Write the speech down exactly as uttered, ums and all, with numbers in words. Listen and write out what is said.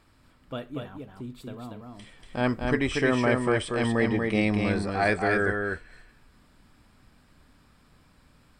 But, you, but, know, you know, to each their, each their own. I'm pretty, I'm pretty sure, sure my first M-rated, M-rated game, game was either